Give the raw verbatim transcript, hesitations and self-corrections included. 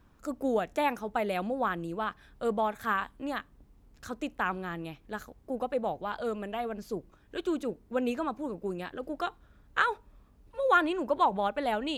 คือกูแจ้งเขาไปแล้วเมื่อวานนี้ว่าเออบอสคะเนี่ยเขาติดตามงานไงแล้วกูก็ไปบอกว่าเออมันได้วันศุกร์แล้วจู่ๆวันนี้ก็มาพูดกับกูอย่างเงี้ยแล้วกูก็เอ้าเมื่อวานนี้หนูก็บอกบอสไปแล้วนี่